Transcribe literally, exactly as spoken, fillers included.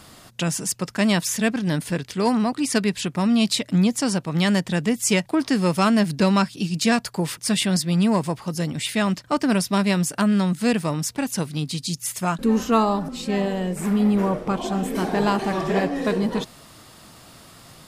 Podczas spotkania w Srebrnym Firtlu mogli sobie przypomnieć nieco zapomniane tradycje kultywowane w domach ich dziadków. Co się zmieniło w obchodzeniu świąt? O tym rozmawiam z Anną Wyrwą z Pracowni Dziedzictwa. Dużo się zmieniło, patrząc na te lata, które pewnie też